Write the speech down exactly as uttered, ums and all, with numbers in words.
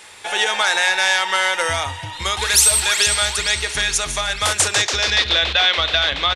For your man and I am murderer. Murder this up, live your man to make you feel so fine. Man, so nickel and nickel and dime a dime. Man.